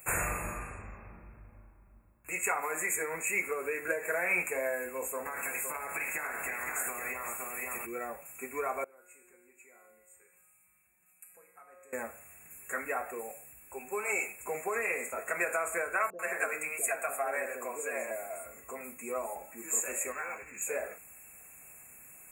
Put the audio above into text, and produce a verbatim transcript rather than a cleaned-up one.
Diciamo esiste un ciclo dei Black Rain che è il vostro marchio di fabbrica, che è una storia, una storia che, dura, che durava da circa dieci anni. Sì. Poi avete cambiato componenti, componenti cambiato la storia della band e avete iniziato a fare le cose con un tiro più, più professionale, più serio.